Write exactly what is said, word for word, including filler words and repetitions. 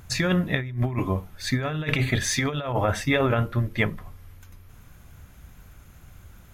Nació en Edimburgo, ciudad en la que ejerció la abogacía durante un tiempo.